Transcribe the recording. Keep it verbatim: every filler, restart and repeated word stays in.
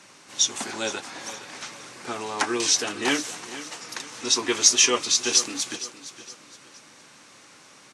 Suffolk leather parallel rules down here. This will give us the shortest distance.